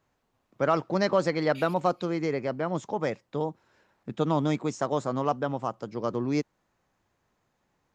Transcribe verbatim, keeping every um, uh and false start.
Però alcune cose che gli abbiamo fatto vedere, che abbiamo scoperto, ho detto no, noi questa cosa non l'abbiamo fatta, ha giocato lui